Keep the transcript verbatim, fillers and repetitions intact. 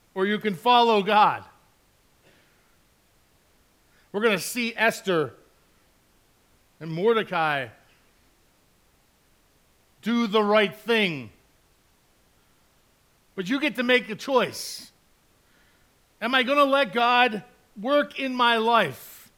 or you can follow God. We're going to see Esther and Mordecai do the right thing. But you get to make a choice. Am I going to let God work in my life?